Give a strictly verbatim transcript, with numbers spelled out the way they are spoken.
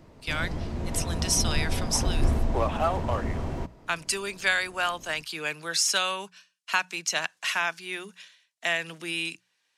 Yard. It's Linda Sawyer from Sleuth. Well, how are you? I'm doing very well, thank you. And we're so happy to have you. And we